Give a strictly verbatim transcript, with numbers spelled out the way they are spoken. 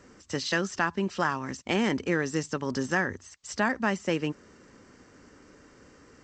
to show-stopping flowers and irresistible desserts. Start by saving